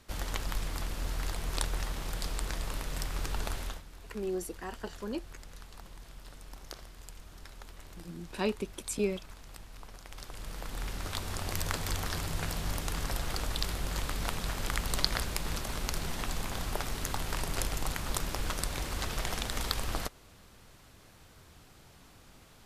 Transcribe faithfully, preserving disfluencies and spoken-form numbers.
ميوزك، عارفة الفونيك؟ فايتك كتير.